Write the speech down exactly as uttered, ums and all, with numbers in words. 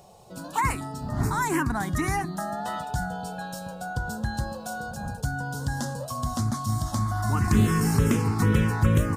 Hey, I have an idea. One minute.